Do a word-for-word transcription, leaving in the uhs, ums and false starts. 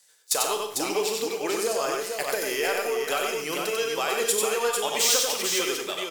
চালক ভুলবশত পড়ে যাওয়ায় একটা এয়ারপোর্ট গাড়ি নিয়ন্ত্রণের বাইরে চলে যাওয়ায় অবিশ্বাস্য ভিডিও দেখলাম।